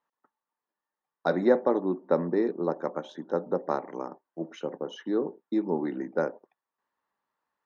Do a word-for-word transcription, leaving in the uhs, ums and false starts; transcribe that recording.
Havia perdut també la capacitat de parla, observació i mobilitat.